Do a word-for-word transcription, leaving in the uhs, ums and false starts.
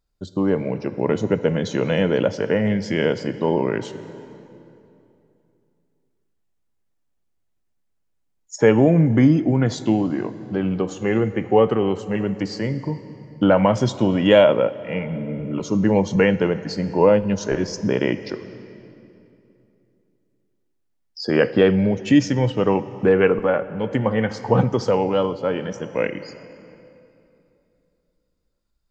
Estudia mucho, por eso que te mencioné de las herencias y todo eso. Según vi un estudio del dos mil veinticuatro-dos mil veinticinco, la más estudiada en los últimos veinte, veinticinco años es Derecho. Sí, aquí hay muchísimos, pero de verdad, no te imaginas cuántos abogados hay en este país.